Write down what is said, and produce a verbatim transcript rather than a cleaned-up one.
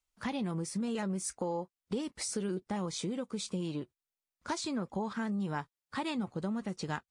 彼の娘や息子をレイプする歌を収録している。歌詞の後半には彼の子供たちが